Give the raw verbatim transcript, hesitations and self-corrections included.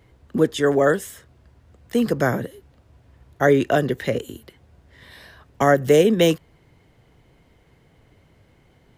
what you're worth? Think about it. Are you underpaid? Are they making